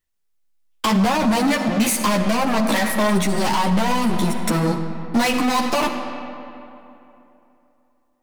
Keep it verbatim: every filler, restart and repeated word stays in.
Ada banyak, bis ada, mau travel juga ada gitu. Naik motor